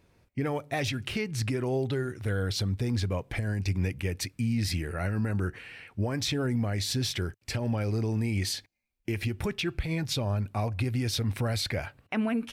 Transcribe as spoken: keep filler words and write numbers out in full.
You know, as your kids get older, there are some things about parenting that gets easier. I remember once hearing my sister tell my little niece, if you put your pants on, I'll give you some Fresca. And when